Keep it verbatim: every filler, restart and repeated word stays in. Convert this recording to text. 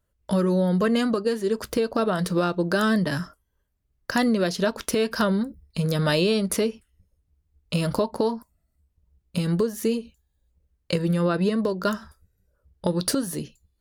Oruhombo n'emboga ezirikuteekwa abantu ba Buganda kandi nibakira kuteekamu enyama y'ente, enkoko, embuzi, ebinyoobwa by'emboga, obutuzi